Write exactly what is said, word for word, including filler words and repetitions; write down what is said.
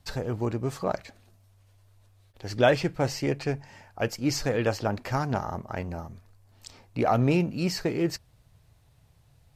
Israel wurde befreit. Das Gleiche passierte, als Israel das Land Kanaan einnahm. Die Armeen Israels